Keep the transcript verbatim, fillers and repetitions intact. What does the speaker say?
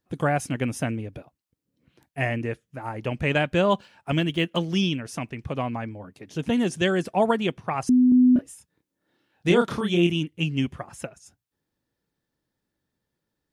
the grass and they're going to send me a bill. And if I don't pay that bill, I'm going to get a lien or something put on my mortgage. The thing is, there is already a process. They're creating a new process.